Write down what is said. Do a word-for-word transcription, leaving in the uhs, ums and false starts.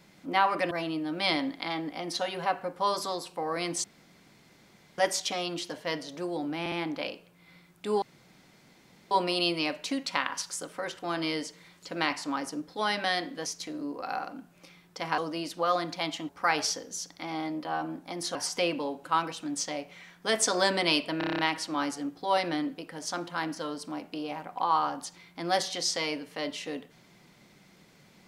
Now we're going to reining them in. And, and so you have proposals, for instance, let's change the Fed's dual mandate. Dual meaning they have two tasks. The first one is to maximize employment, this to um, to have these well-intentioned prices, and um, and so stable. Congressmen say, let's eliminate the maximize employment because sometimes those might be at odds, and let's just say the Fed should